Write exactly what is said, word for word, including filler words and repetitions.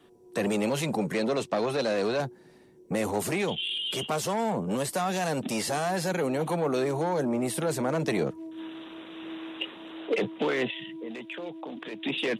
terminemos incumpliendo los pagos de la deuda, me dejó frío. ¿Qué pasó? ¿No estaba garantizada esa reunión como lo dijo el ministro la semana anterior? Eh, pues el hecho concreto y cierto